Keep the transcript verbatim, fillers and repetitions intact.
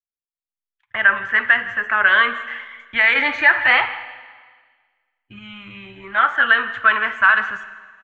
Era sempre perto dos restaurantes. E aí a gente ia a pé. E, nossa, eu lembro, tipo, aniversário, essas